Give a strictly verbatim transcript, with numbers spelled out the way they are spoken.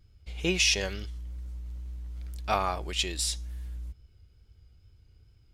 Haitian, uh, which is